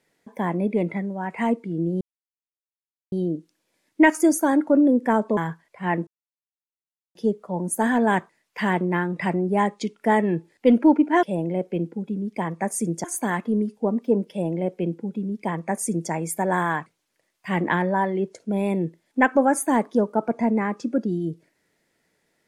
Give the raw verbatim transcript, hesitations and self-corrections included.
การในเดือนธันวาท้ายปีนี้นักเชี่ยวชาญคนหนึ่งกล่าวต่อทานเขตของสหรัฐทานนางธัญญาจุดกันเป็นผู้พิพากษาแข็งและเป็นผู้ที่มีการตัดสินใจศาที่มีความเข้มแข็งและเป็นผู้ที่มีการตัดสินใจฉลาดทานอาลาลิทแมนนักประวัติศาสตร์เกี่ยวกับประธานาธิบดี